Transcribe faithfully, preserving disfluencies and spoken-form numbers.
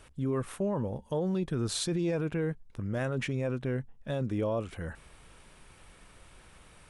You are formal only to the city editor, the managing editor, and the auditor.